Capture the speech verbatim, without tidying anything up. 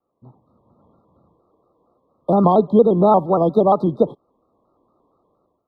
Am I good enough when I get out to